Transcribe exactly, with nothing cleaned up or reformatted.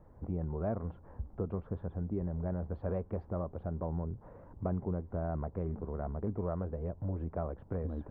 dient moderns, tots els que se sentien amb ganes de saber què estava passant pel món van connectar amb aquell programa. Aquell programa es deia Musical Express.